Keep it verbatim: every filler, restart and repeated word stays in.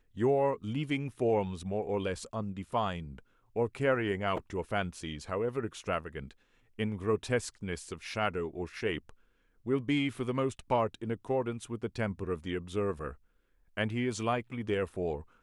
You're leaving forms more or less undefined, or carrying out your fancies, however extravagant, in grotesqueness of shadow or shape, will be for the most part in accordance with the temper of the observer, and he is likely, therefore,